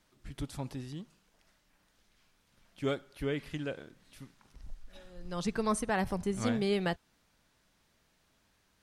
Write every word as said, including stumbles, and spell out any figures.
plutôt de fantasy. Tu as, tu as écrit la... Tu... Euh, non, j'ai commencé par la fantasy, ouais. mais ma...